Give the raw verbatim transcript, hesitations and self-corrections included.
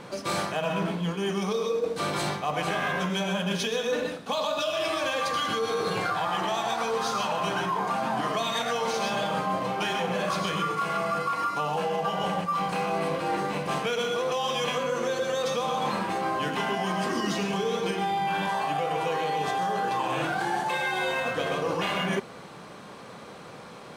And I'm in your neighborhood. I'll be driving down the Chevy, cause I know you're extra good. I'll be rockin' those sound, baby. You're rockin' those sound, baby, that's me. Oh, better put on your little red dress, darling. You're going cruising with me. You better take out those curtains, man. I've got a ring.